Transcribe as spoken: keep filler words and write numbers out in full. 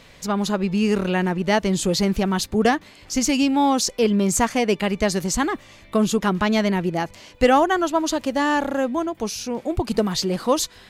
Vamos a vivir la Navidad en su esencia más pura si seguimos el mensaje de Cáritas Diocesana con su campaña de Navidad. Pero ahora nos vamos a quedar, bueno, pues un poquito más lejos.